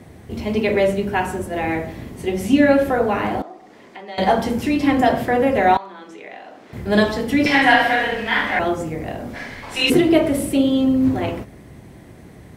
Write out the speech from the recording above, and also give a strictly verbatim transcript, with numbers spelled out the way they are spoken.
You tend to get residue classes that are sort of zero for a while, and then up to three times out further, they're all non-zero. And then up to three times out further than that, they're all zero. So you sort of get the same, like,